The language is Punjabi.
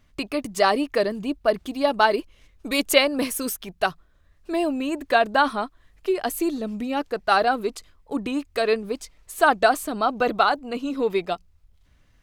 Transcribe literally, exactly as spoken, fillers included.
ਟਿਕਟ ਜਾਰੀ ਕਰਨ ਦੀ ਪ੍ਰਕਿਰਿਆ ਬਾਰੇ ਬੇਚੈਨ ਮਹਿਸੂਸ ਕੀਤਾ, ਮੈਂ ਉਮੀਦ ਕਰਦਾ ਹਾਂ ਕੀ ਅਸੀਂ ਲੰਬੀਆਂ ਕਤਾਰਾਂ ਵਿੱਚ ਉਡੀਕ ਕਰਨ ਵਿੱਚ ਸਾਡਾ ਸਮਾਂ ਬਰਬਾਦ ਨਹੀਂ ਹੋਵੇਗਾ।